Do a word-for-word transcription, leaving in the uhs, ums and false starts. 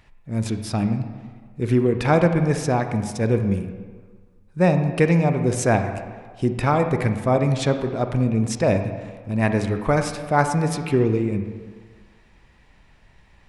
answered Simon, "if he were tied up in this sack instead of me." Then, getting out of the sack, he tied the confiding shepherd up in it instead, and at his request fastened it securely in